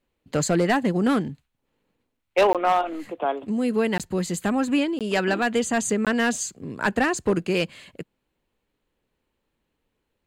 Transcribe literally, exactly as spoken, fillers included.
Soledad, egunon. Egunon, ¿qué tal? Muy buenas, pues estamos bien y hablaba de esas semanas atrás porque